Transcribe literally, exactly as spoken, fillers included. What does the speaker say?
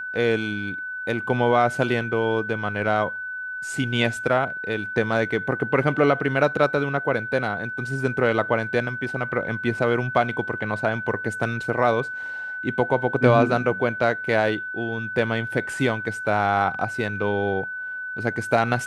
el, el cómo va saliendo de manera siniestra el tema de que, porque por ejemplo la primera trata de una cuarentena, entonces dentro de la cuarentena empiezan a, pro- empieza a haber un pánico porque no saben por qué están encerrados y poco a poco te vas Ujú. dando cuenta que hay un tema de infección que está haciendo, o sea, que están